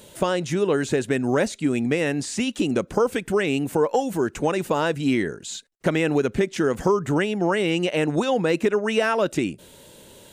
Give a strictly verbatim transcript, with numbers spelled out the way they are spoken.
Fine Jewelers has been rescuing men seeking the perfect ring for over twenty-five years. Come in with a picture of her dream ring and we'll make it a reality.